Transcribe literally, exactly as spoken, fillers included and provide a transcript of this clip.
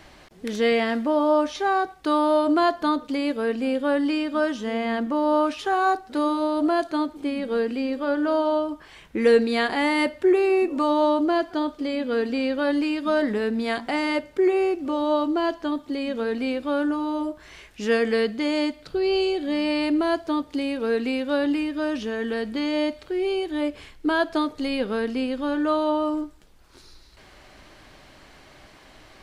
J'ai un beau château, ma tante lire, lire, lire. J'ai un beau château, ma tante lire, lire, l'eau. Le mien est plus beau, ma tante lire, lire, lire. Le mien est plus beau, ma tante lire, lire, l'eau. Je le détruirai, ma tante lire, lire, lire. Je le détruirai, ma tante lire, lire, l'eau.